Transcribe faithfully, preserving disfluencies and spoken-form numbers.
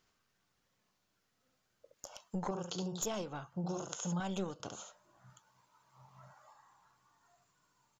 Город лентяево, город самолетов.